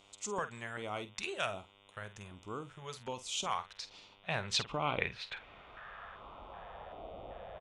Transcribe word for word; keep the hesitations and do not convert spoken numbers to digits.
Extraordinary idea!" cried the Emperor, who was both shocked and surprised.